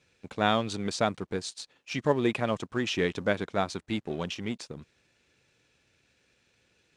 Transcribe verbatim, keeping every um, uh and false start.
clowns and misanthropists, she probably cannot appreciate a better class of people when she meets them.